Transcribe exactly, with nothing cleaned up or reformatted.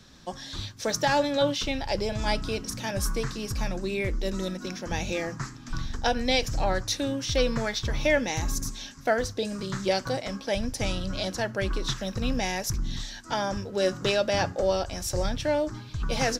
For styling lotion, I didn't like it. It's kind of sticky, it's kind of weird, doesn't do anything for my hair. Up next are two Shea Moisture hair masks. First being the Yucca and Plantain Anti-Breakage Strengthening Mask um, with baobab oil and cilantro. It has